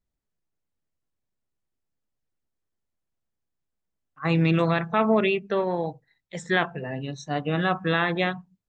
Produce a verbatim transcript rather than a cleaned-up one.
Ay, mi lugar favorito es la playa. O sea, yo en la playa.